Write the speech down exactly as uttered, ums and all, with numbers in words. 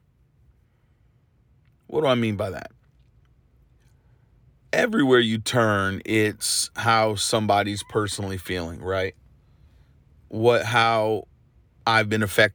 What do I mean by that? Everywhere you turn, it's how somebody's personally feeling, right? What, how I've been affected